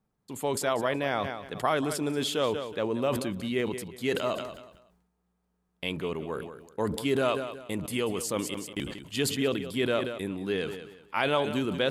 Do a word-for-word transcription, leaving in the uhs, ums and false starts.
some folks out right now that probably listen to this show that would love to be able to get up and go to work, or get up and deal with some issue. Just be able to get up and live. I don't do the best